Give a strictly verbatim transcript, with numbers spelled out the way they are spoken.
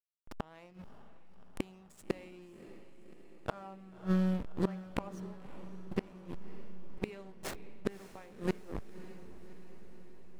time things they um like puzzle they build little by little.